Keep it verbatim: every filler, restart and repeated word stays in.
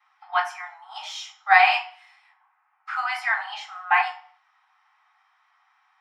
what's your niche, right? Who is your niche might